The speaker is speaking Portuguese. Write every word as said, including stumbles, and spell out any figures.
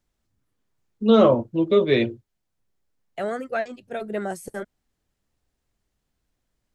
Não, nunca vi. É uma linguagem de programação